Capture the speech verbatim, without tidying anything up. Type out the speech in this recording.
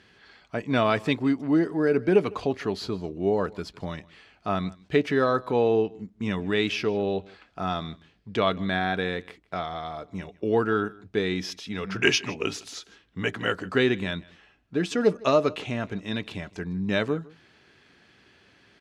I, no, I think we, we're, we're at a bit of a cultural civil war at this point. Um, patriarchal, you know, racial, um, dogmatic, uh, you know, order-based, you know, traditionalists, make America great again. They're sort of of a camp and in a camp. They're never